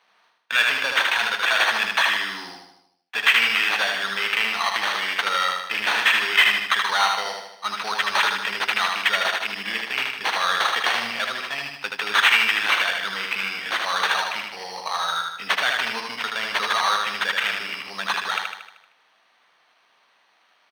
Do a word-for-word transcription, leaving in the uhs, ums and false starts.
And I think that's kind of a testament to the changes that you're making. Obviously, it's a big situation to grapple. Unfortunately, certain things cannot be addressed immediately as far as fixing everything, but those changes that you're making as far as how people are inspecting, looking for things, those are things that can be implemented rapidly.